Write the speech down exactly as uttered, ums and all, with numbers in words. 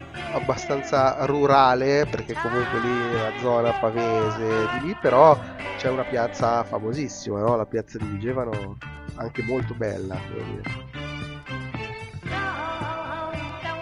abbastanza rurale, perché comunque lì è la zona pavese di lì, però c'è una piazza famosissima, no? La piazza di Vigevano, anche molto bella, devo dire.